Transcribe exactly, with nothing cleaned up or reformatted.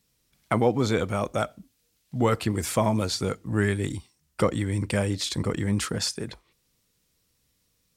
And what was it about that working with farmers that really got you engaged and got you interested?